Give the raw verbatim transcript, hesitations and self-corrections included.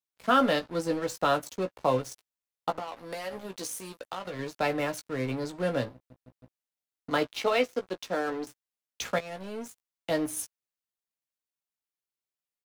Comment was in response to a post about men who deceive others by masquerading as women. My choice of the terms trannies and